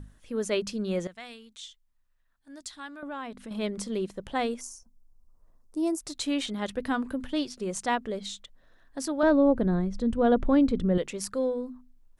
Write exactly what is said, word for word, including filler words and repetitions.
He was eighteen years of age, and the time arrived for him to leave the place. The institution had become completely established as a well-organized and well-appointed military school.